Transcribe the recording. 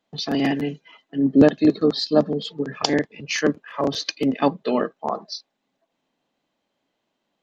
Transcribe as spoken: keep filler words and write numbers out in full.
Cyanin and blood glucose levels were higher in shrimp housed in outdoor ponds.